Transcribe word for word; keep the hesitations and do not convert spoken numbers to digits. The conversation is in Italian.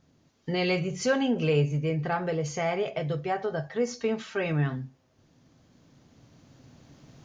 Nelle edizioni inglesi di entrambe le serie è doppiato da Crispin Freeman.